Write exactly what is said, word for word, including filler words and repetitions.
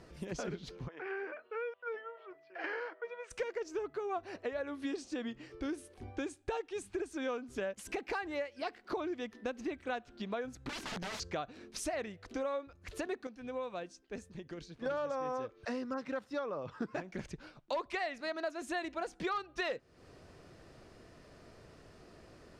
Ja się już boję. Będziemy skakać dookoła. Ej, ale uwierzcie mi, to jest, to jest takie stresujące. Skakanie jakkolwiek na dwie klatki, mając p***czka w serii, którą chcemy kontynuować. To jest najgorszy pomysł na świecie. Ej, Minecraft YOLO. Minecraft Okej, okay, zmieniamy nazwę serii po raz piąty.